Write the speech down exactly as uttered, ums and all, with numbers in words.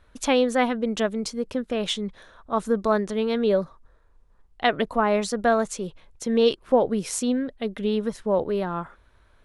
times I have been driven to the confession of the blundering Emile. It requires ability to make what we seem agree with what we are.